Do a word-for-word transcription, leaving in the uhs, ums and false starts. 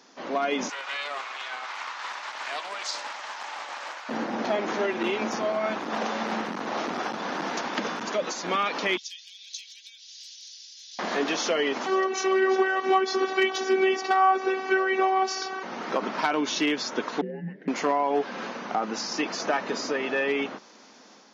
glaze there on the uh, alloys. Come through to the inside. It's got the smart key technology with it. And just show you through, I'm sure you're aware of most of the features in these cars, they're very nice. Got the paddle shifts, the climate control, uh, the six stacker C D.